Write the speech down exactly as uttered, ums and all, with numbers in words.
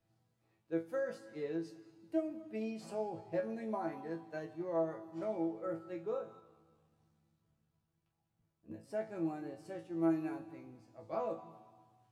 The first is, don't be so heavenly minded that you are no earthly good. And the second one is, set your mind on things above,